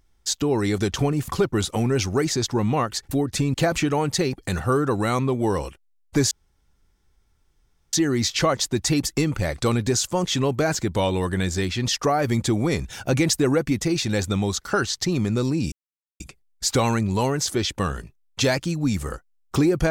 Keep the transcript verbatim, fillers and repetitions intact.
Story of the twenty Clippers owner's racist remarks, fourteen captured on tape and heard around the world. This series charts the tape's impact on a dysfunctional basketball organization striving to win against their reputation as the most cursed team in the league. Starring Lawrence Fishburne, Jackie Weaver, Cleopatra